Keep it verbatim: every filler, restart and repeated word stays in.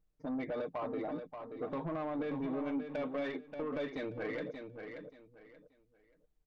বিকালে পা দিলাম। তো তখন আমাদের জীবনটা প্রায় পুরোটাই চেঞ্জ হয়ে গেল।